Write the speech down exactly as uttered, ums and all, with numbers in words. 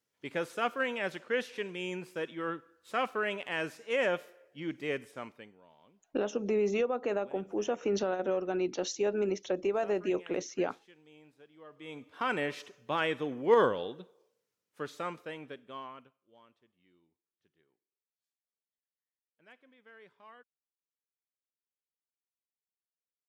Because suffering as a Christian means that you're suffering as if you did something wrong. La subdivisió va quedar confusa fins a la reorganització administrativa de Dioclecià. Means that you are being punished by the world for something that God wanted you to do. And that can be very hard.